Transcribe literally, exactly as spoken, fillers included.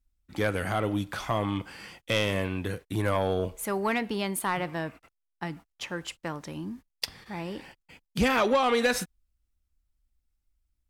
together? How do we come and, you know... So it wouldn't be inside of a, a church building, right? Yeah, well, I mean, that's...